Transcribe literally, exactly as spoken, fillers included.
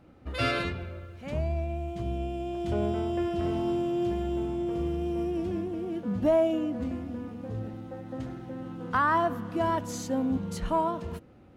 Hey, baby, I've got some talk